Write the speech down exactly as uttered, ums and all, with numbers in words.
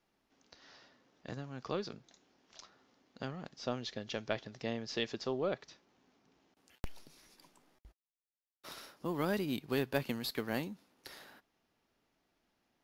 And then I'm going to close them. Alright, so I'm just going to jump back into the game and see if it's all worked. Alrighty, we're back in Risk of Rain.